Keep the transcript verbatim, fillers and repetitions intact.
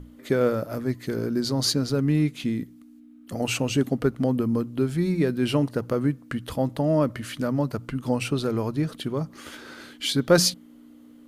Euh, avec euh, les anciens amis qui ont changé complètement de mode de vie. Il y a des gens que tu n'as pas vus depuis trente ans et puis finalement, tu n'as plus grand-chose à leur dire, tu vois. Je ne sais pas si